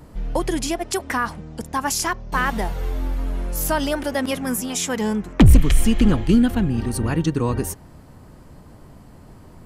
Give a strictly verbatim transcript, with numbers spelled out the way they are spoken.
Outro dia bati o carro. Eu tava chapada. Só lembro da minha irmãzinha chorando. Se você tem alguém na família usuário de drogas,